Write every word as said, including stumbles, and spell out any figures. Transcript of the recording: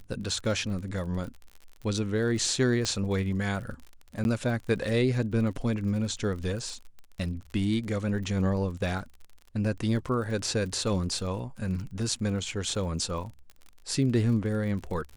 that discussion of the government was a very serious and weighty matter, and the fact that A had been appointed minister of this, and B governor general of that, and that the emperor had said so-and-so, and this minister so-and-so, seemed to him very important.